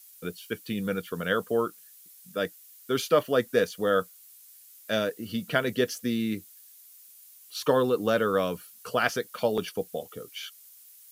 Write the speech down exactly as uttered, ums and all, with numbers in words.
it's fifteen minutes from an airport. Like there's stuff like this where uh, he kind of gets the scarlet letter of classic college football coach.